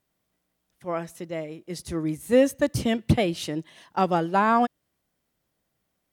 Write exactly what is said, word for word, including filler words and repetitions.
for us today is to resist the temptation of allowing